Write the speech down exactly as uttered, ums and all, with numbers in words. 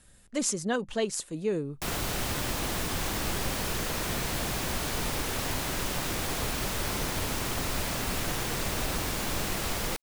This is no place for you.